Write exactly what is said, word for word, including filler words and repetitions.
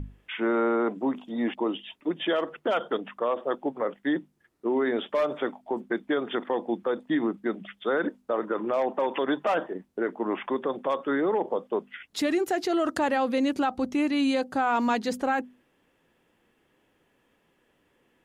și buchii Constituției ar putea, pentru că asta cum ar fi o instanță cu competențe facultative pentru țări, dar de înaltă autoritate, recunoscută în toată Europa, totuși. Cerința celor care au venit la putere e ca magistrați